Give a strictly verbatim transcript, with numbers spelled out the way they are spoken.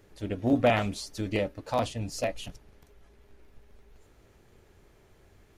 to the bull bams to their percussion section.